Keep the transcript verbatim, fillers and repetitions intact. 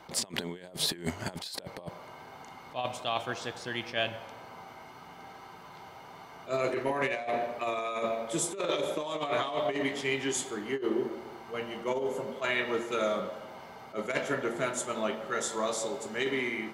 it's something we have to have to step up. Bob Stauffer, six thirty C H E D. Uh, good morning, Adam. Uh, just a thought on how it maybe changes for you when you go from playing with uh, a veteran defenseman like Chris Russell to maybe